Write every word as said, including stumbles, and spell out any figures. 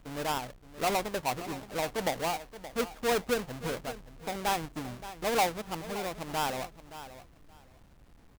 ไม่ได้แล้วเราต้องไปขอที่อื่นเราก็บอกว่าให้ช่วยเพื่อนผมเถิดต้องได้จริงแล้วเราก็ทำเท่าที่เราทำได้แล้ว